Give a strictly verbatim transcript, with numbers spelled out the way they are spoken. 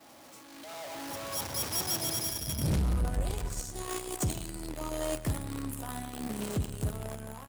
You're exciting, boy, come find me.